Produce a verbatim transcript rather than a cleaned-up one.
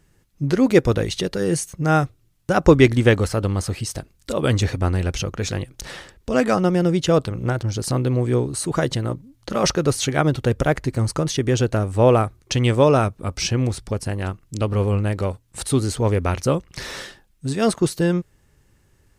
Drugie podejście to jest na zapobiegliwego sadomasochistę. To będzie chyba najlepsze określenie. Polega ono mianowicie o tym, na tym, że sądy mówią, słuchajcie, no troszkę dostrzegamy tutaj praktykę, skąd się bierze ta wola, czy nie wola, a przymus płacenia dobrowolnego, w cudzysłowie bardzo. W związku z tym